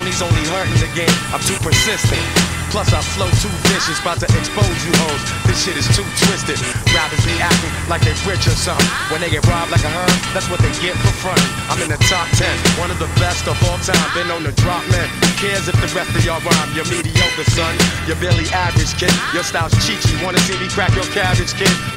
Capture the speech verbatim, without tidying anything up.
He's only hurting again, I'm too persistent. Plus I flow too vicious, about to expose you hoes. This shit is too twisted. Rappers be acting like they rich or something. When they get robbed like a herd, that's what they get for front. I'm in the top ten, one of the best of all time. Been on the drop, man. Who cares if the rest of y'all rhyme? You're mediocre, son. You're barely average, kid. Your style's cheechy. Wanna see me crack your cabbage, kid?